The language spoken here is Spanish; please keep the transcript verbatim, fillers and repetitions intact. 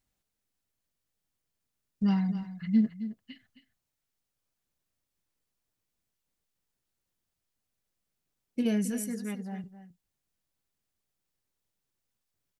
Claro. Sí, eso sí es verdad.